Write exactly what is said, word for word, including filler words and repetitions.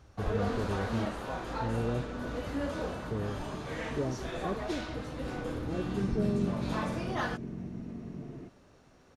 Anyway, so yeah, that's it. I've been playing.